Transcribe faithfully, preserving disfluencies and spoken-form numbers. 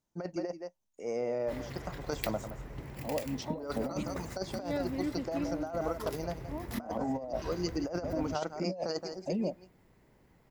المادي ده آه، مش هتفتح مستشفى مثلا. هو المشكله لو فتحت مستشفى هتيجي تبص تلاقي مثلا اعلى مرتب هنا مع ناس هو بتقول لي بالادب ومش عارف ايه ثلاثين ألف ايوه جنيه